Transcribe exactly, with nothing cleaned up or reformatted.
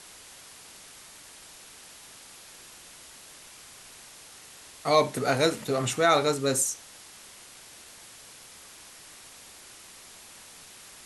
اه بتبقى غاز، بتبقى مشوية على الغاز بس.